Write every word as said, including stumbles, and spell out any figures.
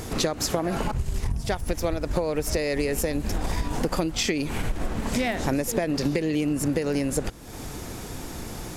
jobs for me. Stratford's one of the poorest areas in the country. Yeah. And they're spending billions and billions of